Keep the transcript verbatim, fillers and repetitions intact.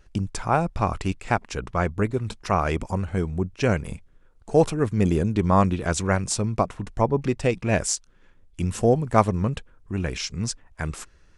Entire party captured by brigand tribe on homeward journey. Quarter of million demanded as ransom, but would probably take less. Inform government, relations, and